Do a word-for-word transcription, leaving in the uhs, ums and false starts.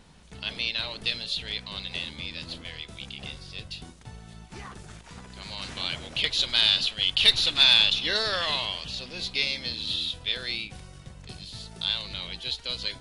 I mean, I will demonstrate on an enemy that's very weak against it. Come on, Bible. Kick some ass, Ray. Kick some ass. Yeah! So this game is very... Is, I don't know. It just does a